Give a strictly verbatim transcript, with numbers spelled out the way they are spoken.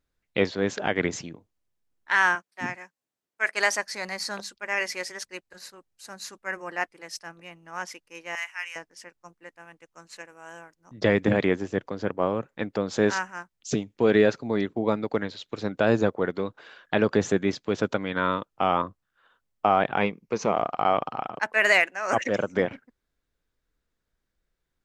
Eso es agresivo. Ah, claro. Porque las acciones son súper agresivas y las criptos su- son súper volátiles también, ¿no? Así que ya dejarías de ser completamente conservador, ¿no? Ya dejarías de ser conservador. Entonces, Ajá. sí, podrías como ir jugando con esos porcentajes de acuerdo a lo que estés dispuesta también a, a, a, a, pues a, a, a- A perder, ¿no? a perder.